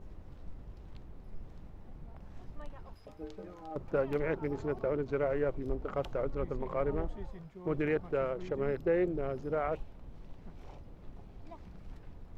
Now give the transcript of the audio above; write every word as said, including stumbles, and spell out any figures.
جمعية ميليسيا التعاون الزراعية في منطقة عزرة المقارمة، مديرية الشماليتين، زراعة